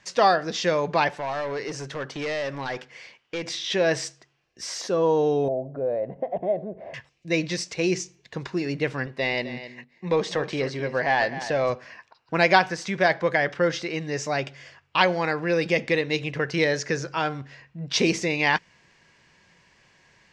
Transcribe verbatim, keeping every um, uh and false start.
star of the show by far is the tortilla, and like it's just so good. And they just taste completely different than, than most tortillas you've ever had. had. So when I got the Stupak book, I approached it in this like, I want to really get good at making tortillas because I'm chasing after